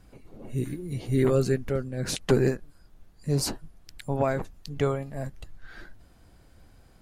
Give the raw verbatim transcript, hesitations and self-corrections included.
He, he was interred next to his wife, Doreen, at